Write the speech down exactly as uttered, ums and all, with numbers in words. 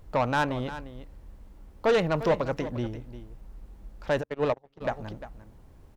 ก่อนหน้านี้ก็ยังทำตัวปกติดีใครจะไปรู้หรอกว่าเขาคิดแบบนั้น